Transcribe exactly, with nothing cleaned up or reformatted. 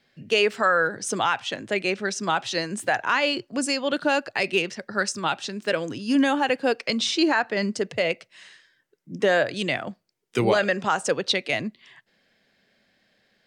gave her some options. I gave her some options that I was able to cook. I gave her some options that only you know how to cook. And she happened to pick the, you know, the lemon pasta with chicken.